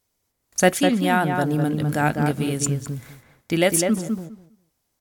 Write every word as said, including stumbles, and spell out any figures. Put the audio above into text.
Seit vielen Jahren war niemand im Garten gewesen. Die letzten